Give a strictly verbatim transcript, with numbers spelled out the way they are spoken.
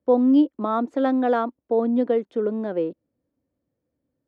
പൊങ്ങി മാംസളങ്ങളാം പോഞ്ഞുകൾ ചുളുങ്ങവേ.